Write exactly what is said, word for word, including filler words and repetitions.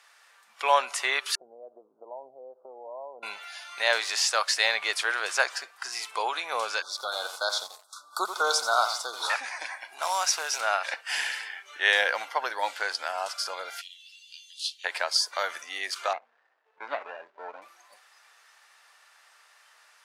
blonde tips. And he had the, the long hair for a while, and now he's just stock standard, gets rid of it. Is that because he's balding, or is that just going out of fashion? Good person to ask too, right? Nice person to ask. Yeah, I'm probably the wrong person to ask because I've had a few haircuts over the years, but there's no doubt he's balding.